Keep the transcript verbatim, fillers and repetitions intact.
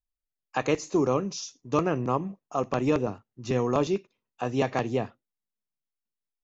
Aquests turons donen nom al període geològic Ediacarià.